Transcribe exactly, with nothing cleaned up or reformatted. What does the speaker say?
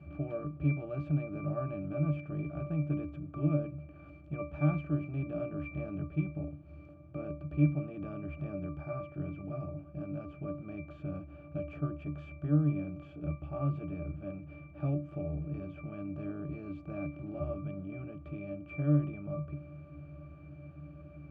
for people listening that aren't in ministry, I think that it's good. You know, pastors need to understand their people, but the people need to understand their pastor as well, and that's what makes a, a church experience uh, positive and helpful, is when there is that love and unity and charity among people.